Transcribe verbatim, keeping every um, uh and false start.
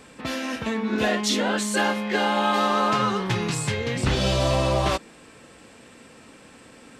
and let yourself go.